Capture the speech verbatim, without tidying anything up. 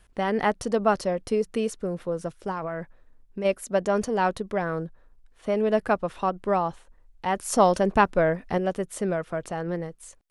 Then add to the butter two teaspoonfuls of flour. Mix but don't allow to brown. Thin with a cup of hot broth. Add salt and pepper and let it simmer for ten minutes.